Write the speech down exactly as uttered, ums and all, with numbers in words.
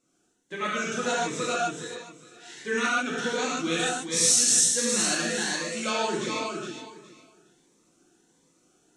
They're not going to put up with it. They're not going to put up with systematic theology.